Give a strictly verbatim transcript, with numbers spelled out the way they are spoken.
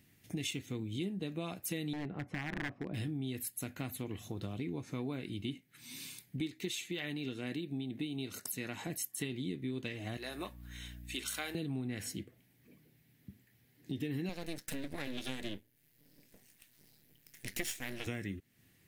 نشفويين. دابا ثانيا أتعرف أهمية التكاثر الخضري وفوائده بالكشف عن الغريب من بين الاقتراحات التالية بوضع علامة في الخانة المناسبة. إذن هنا غادي نقلبوا على الغريب، الكشف عن الغريب.